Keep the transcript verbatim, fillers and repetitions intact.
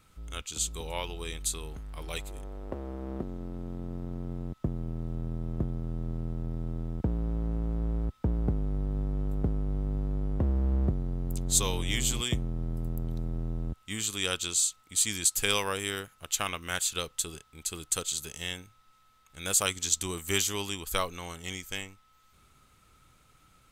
and I just go all the way until I like it. So usually, usually I just, you see this tail right here, I'm trying to match it up till it, until it touches the end. And that's how you can just do it visually without knowing anything.